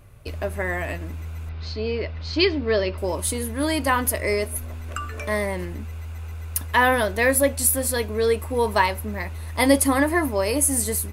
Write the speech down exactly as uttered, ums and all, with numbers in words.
of her, and she she's really cool. She's really down to earth, and I don't know, there's like just this like really cool vibe from her, and the tone of her voice is just